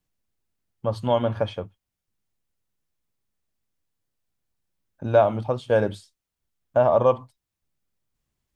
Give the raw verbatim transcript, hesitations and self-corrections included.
مصنوع من خشب. لا، ما بتحطش فيها لبس. ها، قربت.